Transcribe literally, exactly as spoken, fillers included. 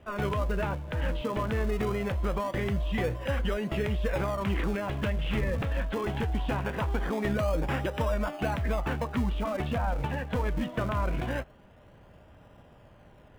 شما نمیدونین اسم واقعی چیه یا اینکه این شعرها رو میخونه اصلا کیه؟ تویی که تو شهر خفه خونی لال یا توی مسلخنا با گوشهای کر توی بی ثمر